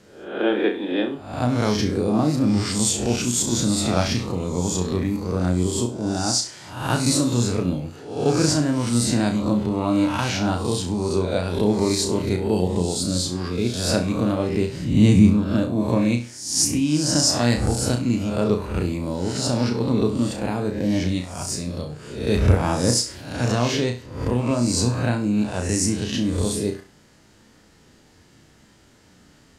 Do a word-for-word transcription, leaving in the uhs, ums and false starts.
Neviem. Pán Mravčík, mali sme možnosť počuť skúsenosti vašich kolegov s obdobím koronavírusu u nás. A ak by som to zhrnul, okresané možnosti na výkon povolania až na to z úvodzovkách, to boli skôr tie pohotovostné služby, že sa vykonávali tie nevyhnutné úkony. S tým sa spája podstatný výpadok príjmov, čo sa môže potom dotknúť práve peňaženiek pacientov. To je prvá vec. A ďalšie problémy s ochrannými a dezinfekčnými prostriedkami.